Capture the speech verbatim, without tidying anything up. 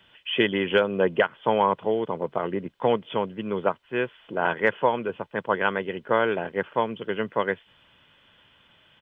chez les jeunes garçons, entre autres. On va parler des conditions de vie de nos artistes, la réforme de certains programmes agricoles, la réforme du régime forestier.